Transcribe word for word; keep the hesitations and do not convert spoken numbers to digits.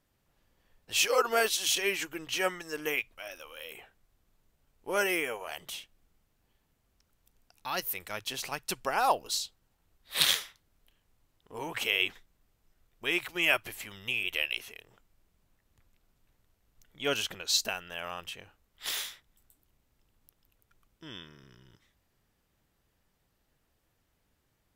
The Swordmaster says you can jump in the lake, by the way. What do you want? I think I'd just like to browse. Okay. Wake me up if you need anything. You're just gonna stand there, aren't you? Hmm.